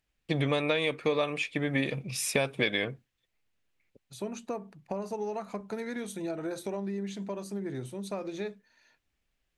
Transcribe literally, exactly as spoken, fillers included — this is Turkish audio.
Bir dümenden yapıyorlarmış gibi bir hissiyat veriyor. Sonuçta parasal olarak hakkını veriyorsun. Yani restoranda yemişin parasını veriyorsun. Sadece